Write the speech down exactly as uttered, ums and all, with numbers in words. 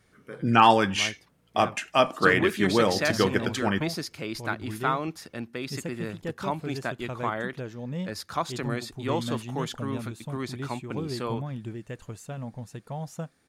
knowledge right. up, yeah. upgrade, so if you will, to go get the twenty. Business case that you found, and basically the, the companies that you acquired as customers, you also of course grew, grew as a company. So